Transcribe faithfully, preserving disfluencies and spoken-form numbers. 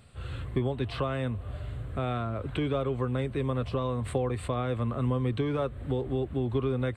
We want to try and uh, do that over ninety minutes rather than forty-five, and, and when we do that, we'll, we'll, we'll go to the next